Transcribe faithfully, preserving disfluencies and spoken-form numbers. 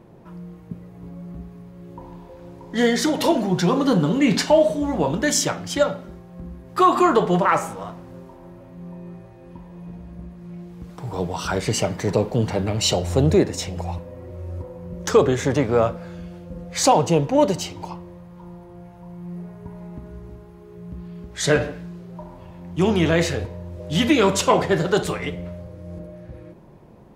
忍受痛苦折磨的能力超乎我们的想象，个个都不怕死。不过我还是想知道共产党小分队的情况，特别是这个邵建波的情况。审，由你来审，一定要撬开他的嘴。